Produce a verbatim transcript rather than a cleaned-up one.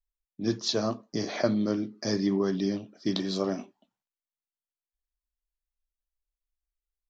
Netta iḥemmel ad iwali tiliẓri.